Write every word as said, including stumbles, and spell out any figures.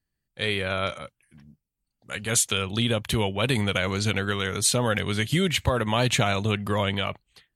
a, uh, I guess the lead up to a wedding that I was in earlier this summer, and it was a huge part of my childhood growing up.